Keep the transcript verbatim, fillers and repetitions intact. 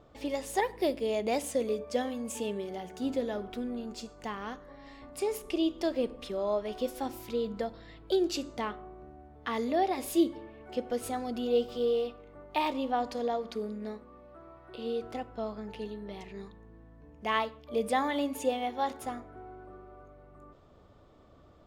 Filastrocche che adesso leggiamo insieme dal titolo Autunno in città, c'è scritto che piove, che fa freddo in città. Allora sì che possiamo dire che è arrivato l'autunno e tra poco anche l'inverno. Dai, leggiamole insieme, forza!